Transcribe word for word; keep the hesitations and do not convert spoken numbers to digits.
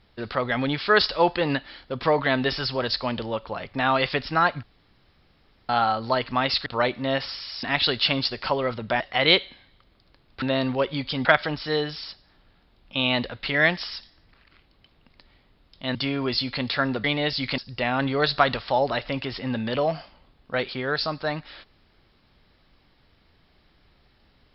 the program. When you first open the program, this is what it's going to look like. Now, if it's not uh, like my screen brightness, actually change the color of the back, edit, and then what you can preferences and appearance. And do is you can turn the screen is you can down. Yours by default I think is in the middle, right here or something.